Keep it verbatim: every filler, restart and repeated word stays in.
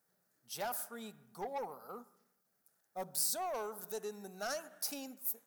Jeffrey Gorer, observed that in the nineteenth